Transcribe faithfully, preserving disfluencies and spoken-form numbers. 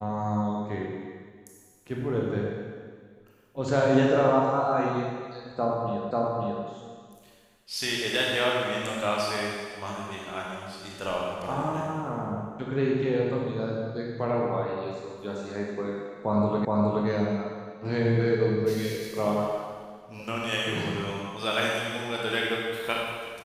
Ah, ok. Qué purete. O sea, ella trabaja ahí en, en Estados Unidos, Estados Unidos. Sí, ella lleva viviendo acá hace más de diez años y trabaja para Disney. Ah, yo creí que era tu amiga de, de Paraguay y eso. Yo así ahí fue cuando le quedan de, de dónde que trabaja. No, ni ahí, boludo. O sea, la gente en mi convocatoria creo que ja-